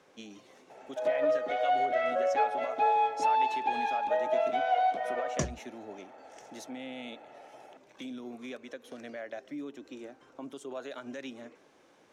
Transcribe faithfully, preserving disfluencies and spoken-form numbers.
कुछ कह नहीं सकते कब हो जाएंगे। जैसे आज सुबह साढ़े छः पौने सात बजे के करीब सुबह शेयरिंग शुरू हो गई, जिसमें तीन लोगों की अभी तक सुनने में डेथ भी हो चुकी है। हम तो सुबह से अंदर ही हैं।